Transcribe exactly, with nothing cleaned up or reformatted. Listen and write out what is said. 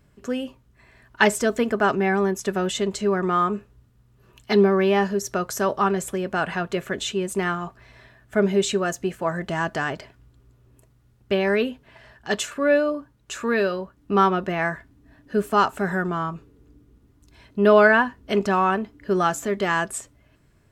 I still think about Marilyn's devotion to her mom, and Maria, who spoke so honestly about how different she is now from who she was before her dad died. Barry, a true, true mama bear who fought for her mom. Nora and Dawn, who lost their dads.